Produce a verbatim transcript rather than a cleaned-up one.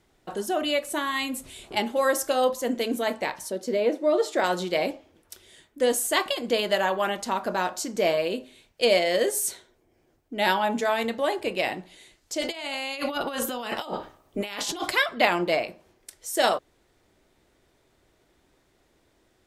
the zodiac signs and horoscopes and things like that. So today is World Astrology Day. The second day that I want to talk about today is, now I'm drawing a blank again. Today, what was the one? Oh, National Countdown Day. So